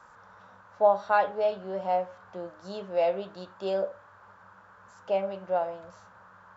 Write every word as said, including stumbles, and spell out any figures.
for hardware you have to give very detailed schematic drawings